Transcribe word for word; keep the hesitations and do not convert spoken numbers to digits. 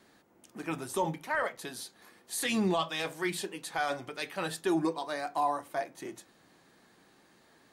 the kind of the zombie characters seem like they have recently turned, but they kind of still look like they are affected.